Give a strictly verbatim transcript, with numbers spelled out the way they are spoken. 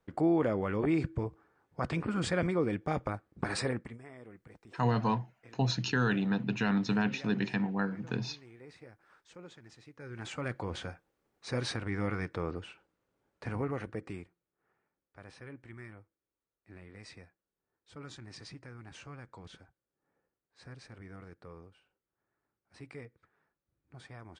al cura o al obispo, o hasta incluso ser amigo del Papa para ser el primero, el prestigioso. However, poor security meant the Germans eventually became aware of this. En la iglesia solo se necesita de una sola cosa, ser servidor de todos. Te lo vuelvo a repetir. Para ser el primero en la iglesia solo se necesita de una sola cosa, ser servidor de todos. Así que no seamos